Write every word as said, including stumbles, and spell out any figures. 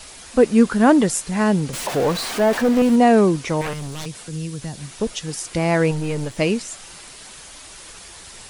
But you can understand, of course, there can be no joy in life for me with that butcher staring me in the face.